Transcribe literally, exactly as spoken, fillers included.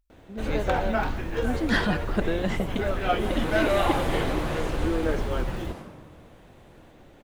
근데 나는 정신 나갔거든.